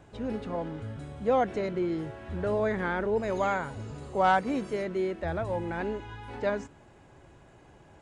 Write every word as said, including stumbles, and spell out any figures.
ชื่นชมยอดเจดีย์โดยหารู้ไม่ว่ากว่าที่เจดีย์แต่ละองค์นั้นจะ